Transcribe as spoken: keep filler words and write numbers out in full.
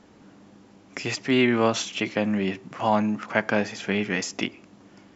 Crispy Roasted Chicken with Prawn Crackers is very tasty